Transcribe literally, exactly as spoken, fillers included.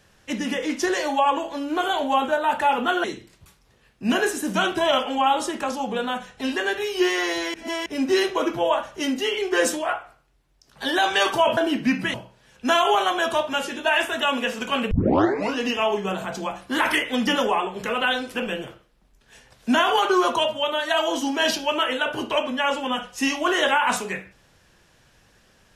Et et walo nara wanda la car nan nan c'est vingt heures on walo c'est kaso blana in lena di ye indi body power indi indeswa la make up mi bipe na wala make up na c'est da Instagram ngi c'est kon on le dira wo yala hatwa lake on jele walo on kala da demenya na wo do wake up wana ya wo zumesh wana ila puto bunyazo wana si wole ra asuge